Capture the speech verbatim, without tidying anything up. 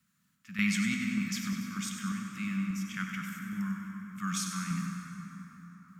Today's reading is from First Corinthians chapter four, verse nine.